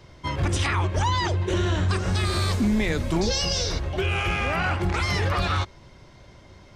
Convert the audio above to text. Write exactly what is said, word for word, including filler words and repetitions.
Medo.